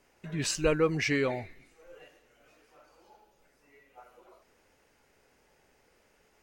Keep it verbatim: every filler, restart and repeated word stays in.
Du slalom géant.